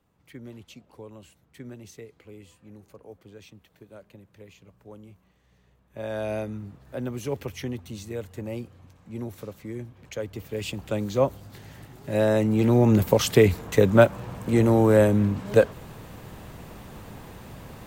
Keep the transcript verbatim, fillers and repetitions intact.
Too many cheap corners, too many set plays, you know, for opposition to put that kind of pressure upon you. Um, and there was opportunities there tonight, you know, for a few. We tried to freshen things up. And, you know, I'm the first to, to admit, you know, um, that